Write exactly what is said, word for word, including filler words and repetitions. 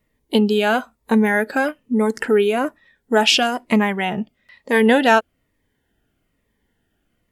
India, America, North Korea, Russia, and Iran. There are no doubt